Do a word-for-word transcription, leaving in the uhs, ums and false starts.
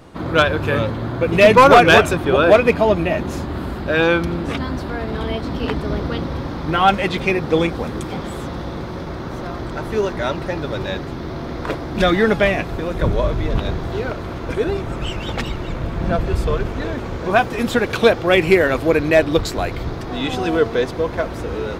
Right, okay. Right. But Neds, what, what, if you like. What do they call them Neds? Um, it stands for non-educated delinquent. Non-educated delinquent. Yes. So. I feel like I'm kind of a Ned. No, you're in a band. I feel like I want to be a Ned. Yeah. Really? I feel sorry for you. We'll have to insert a clip right here of what a Ned looks like. They usually wear baseball caps that are